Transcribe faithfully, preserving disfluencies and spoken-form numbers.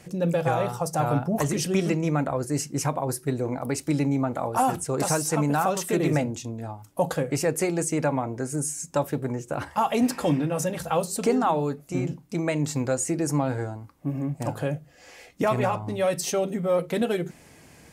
in dem Bereich? Ja, hast du auch ja. ein Buch also ich geschrieben? bilde niemand aus. Ich, ich habe Ausbildung, aber ich bilde niemand aus. Ah, so. Ich halte Seminare für gelesen. die Menschen. Ja. Okay. Ich erzähle es jedermann. Das ist, dafür bin ich da. Ah, Endkunden, also nicht auszubilden? Genau, die, hm. die Menschen, dass sie das mal hören. Mhm. Ja. Okay. Ja, genau. Wir hatten ja jetzt schon über generell